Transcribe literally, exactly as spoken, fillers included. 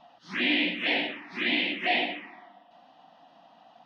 Repeat, repeat.